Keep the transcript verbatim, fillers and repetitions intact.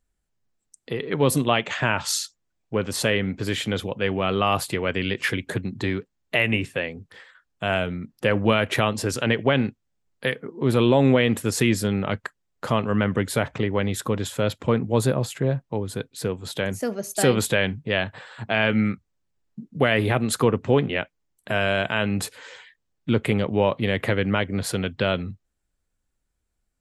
it, it wasn't like Haas were the same position as what they were last year, where they literally couldn't do anything. Um, there were chances, and it went, it was a long way into the season. I can't remember exactly when he scored his first point. Was it Austria or was it Silverstone? Silverstone. Silverstone, yeah. Um, where he hadn't scored a point yet. Uh, and looking at what, you know, Kevin Magnussen had done,